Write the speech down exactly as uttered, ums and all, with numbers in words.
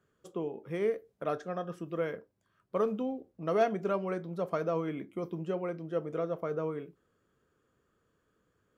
असतो हे राजकारणाचं सूत्र आहे, परंतु नव्या मित्रामुळे तुमचा फायदा होईल किंवा तुमच्यामुळे तुमच्या मित्राचा फायदा होईल